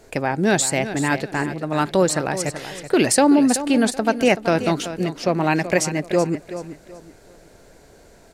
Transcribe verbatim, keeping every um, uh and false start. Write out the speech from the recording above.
Kevää myös se, että me näytetään niin tavallaan toisenlaisia. Kyllä se on mun mielestä kiinnostava tieto, että onko niin suomalainen presidentti